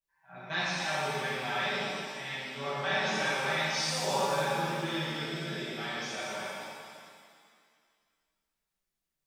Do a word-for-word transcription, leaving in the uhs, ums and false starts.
And that's how we've been made, and God made us that way and saw that it was really good that he made us that way.